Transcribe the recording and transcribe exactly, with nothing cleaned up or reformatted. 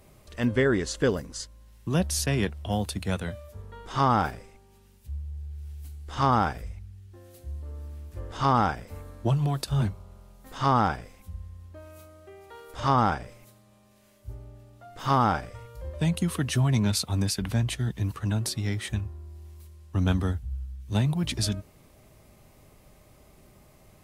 and various fillings. Let's say it all together. Pie, pie, pie. One more time. Pie, pie, pie. Thank you for joining us on this adventure in pronunciation. Remember, language is a